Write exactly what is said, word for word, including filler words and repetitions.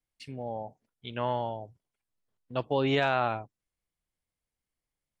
muchísimo y no, no podía